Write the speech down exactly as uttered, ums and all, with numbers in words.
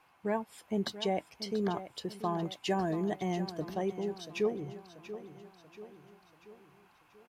Ralph and Jack team up to find Joan and the fabled jewel.